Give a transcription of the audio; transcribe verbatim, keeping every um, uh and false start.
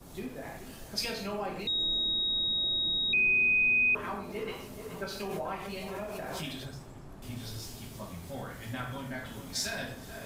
do that because he has no idea how he did it. He doesn't know why he ended up that. He just has, he just has to keep plugging forward. And now going back to what you said,